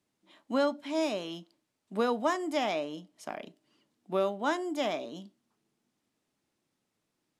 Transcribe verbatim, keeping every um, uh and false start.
will pay, will one day, sorry, will one day